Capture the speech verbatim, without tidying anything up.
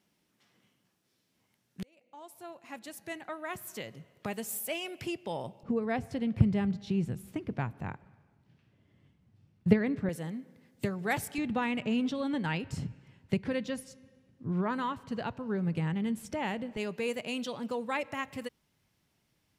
They also have just been arrested by the same people who arrested and condemned Jesus. Think about that. They're in prison. They're rescued by an angel in the night. They could have just run off to the upper room again, and instead they obey the angel and go right back to the